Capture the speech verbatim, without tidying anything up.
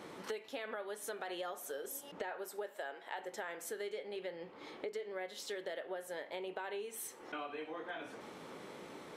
the camera was somebody else's that was with them at the time, so they didn't even, it didn't register that it wasn't anybody's. No, they were kind of